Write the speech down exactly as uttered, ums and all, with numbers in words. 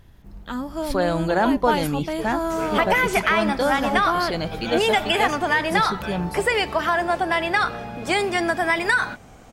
青fue un gran polemista y participó en todas las discusiones filosóficas de su tiempo.